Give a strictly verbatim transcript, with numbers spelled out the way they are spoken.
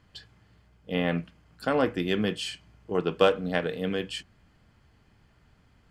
and kind of like the image or the button had an image.